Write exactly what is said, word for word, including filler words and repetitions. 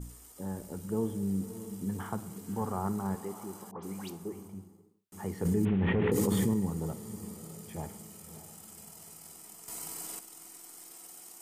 آه، اتجوز من من حد بره عن عاداتي وتقاليدي وبيئتي هيسبب لي مشاكل اصلا ولا لا؟ مش عارف.